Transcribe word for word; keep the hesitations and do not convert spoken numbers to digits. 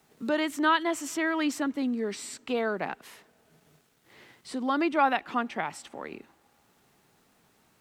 but it's not necessarily something you're scared of. So let me draw that contrast for you.